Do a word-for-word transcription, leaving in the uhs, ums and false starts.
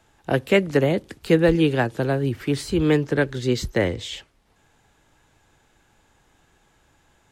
Aquest dret queda lligat a l'edifici mentre existeix.